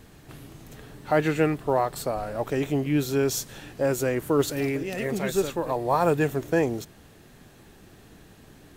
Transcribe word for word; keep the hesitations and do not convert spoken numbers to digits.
Hydrogen peroxide. Okay, you can use this as a first aid. Yeah, you can use this for a lot of different things.